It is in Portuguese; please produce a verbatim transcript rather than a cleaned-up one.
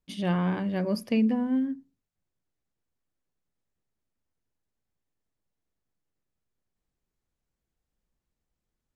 Já, já gostei da.